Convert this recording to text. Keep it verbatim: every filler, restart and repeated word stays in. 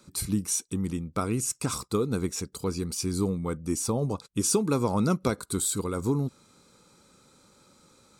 Netflix Emily in Paris cartonne avec cette troisième saison au mois de décembre et semble avoir un impact sur la volonté